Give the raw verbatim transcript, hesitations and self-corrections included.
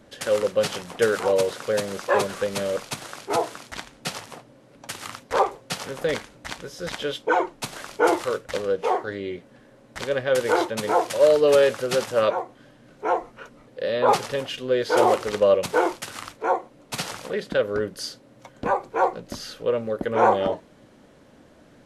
held a bunch of dirt while I was clearing this damn thing out. I think this is just part of a tree. I'm gonna have it extending all the way to the top, and potentially somewhat to the bottom. At least have roots. That's what I'm working on now.